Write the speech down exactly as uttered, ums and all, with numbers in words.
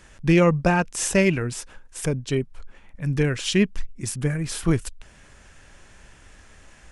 "They are bad sailors," said Jip, "and their ship is very swift."